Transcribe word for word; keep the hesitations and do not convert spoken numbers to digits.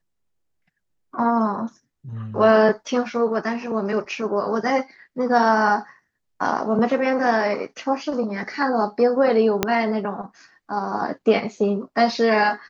哦，嗯，我听说过，但是我没有吃过。我在那个呃我们这边的超市里面看到冰柜里有卖那种呃点心，但是